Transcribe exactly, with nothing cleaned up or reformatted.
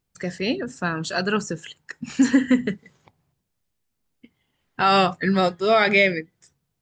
كافيه، فمش قادرة اوصفلك. اه، الموضوع جامد.